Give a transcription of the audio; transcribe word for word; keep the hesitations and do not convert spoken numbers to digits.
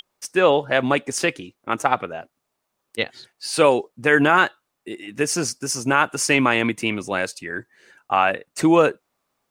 still have Mike Gesicki on top of that. Yes. So they're not. This is this is not the same Miami team as last year. Uh, Tua